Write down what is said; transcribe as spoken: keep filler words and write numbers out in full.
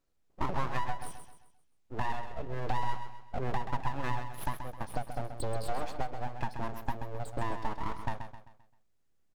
Weil in der, in der Vergangenheit Sachen passiert sind, die so schlimm sind, dass man es dann nicht mehr dort aufhört.